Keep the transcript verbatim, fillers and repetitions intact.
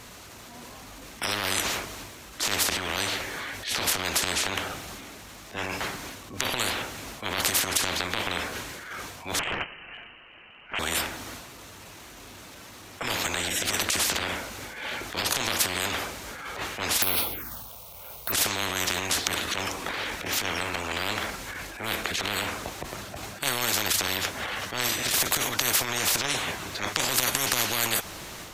See if they do alright. Slow fermentation. Then bottling. We're working through terms and bottling. Oh yeah. I'm hoping that you get the gist of that. But I'll come back to you again. Once we do some more readings, a bit of them, a bit further along the line. Right, catch you later. Hey, right, it's only Dave. Right, it's a quick update from me yesterday. So I bottled that real bad wine.